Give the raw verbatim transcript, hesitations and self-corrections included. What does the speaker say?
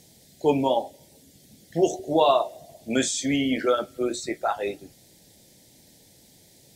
Comment, pourquoi me suis-je un peu séparé de vous?